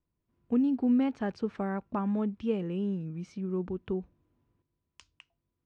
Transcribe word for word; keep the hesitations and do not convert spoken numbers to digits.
Onígun mẹ́ta tó farapamọ́ díẹ̀ lẹ́yìn ìrísí roboto.